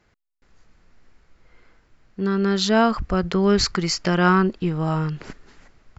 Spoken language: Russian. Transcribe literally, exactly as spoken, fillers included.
на ножах подольск ресторан иван